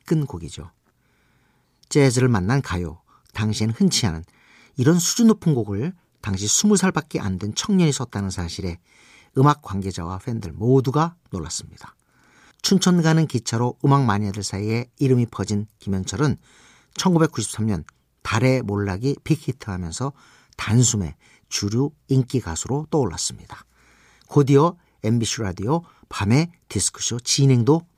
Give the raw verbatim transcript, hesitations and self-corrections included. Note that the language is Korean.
이끈 곡이죠. 재즈를 만난 가요, 당시엔 흔치 않은 이런 수준 높은 곡을 당시 스무 살밖에 안 된 청년이 썼다는 사실에 음악 관계자와 팬들 모두가 놀랐습니다. 춘천 가는 기차로 음악 마니아들 사이에 이름이 퍼진 김현철은 천구백구십삼 년 달의 몰락이 빅히트하면서 단숨에 주류 인기 가수로 떠올랐습니다. 곧이어 엠비씨 라디오 밤의 디스크쇼 진행도